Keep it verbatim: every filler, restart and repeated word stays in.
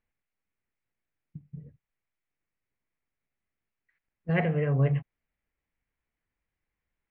Claro, pero bueno.